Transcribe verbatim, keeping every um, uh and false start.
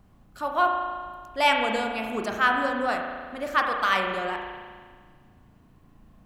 เขาก็แรงกว่าเดิมไงขู่จะฆ่าเพื่อนด้วยไม่ได้ฆ่าตัวตายอย่างเดียวแล้ว